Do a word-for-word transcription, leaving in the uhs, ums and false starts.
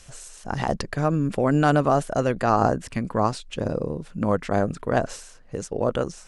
I had to come, for none of us other gods can cross Jove, nor transgress his orders.